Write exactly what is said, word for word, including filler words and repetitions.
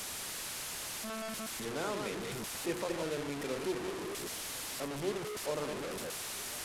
Generalment té forma de microtúbul, amb un òrgan.